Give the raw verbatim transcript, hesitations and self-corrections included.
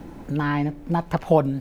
นายณัฐพล